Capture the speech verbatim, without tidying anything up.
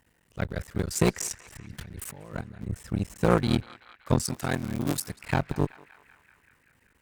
like we have three oh six, three twenty-four, and then in three thirty, Constantine moves the capital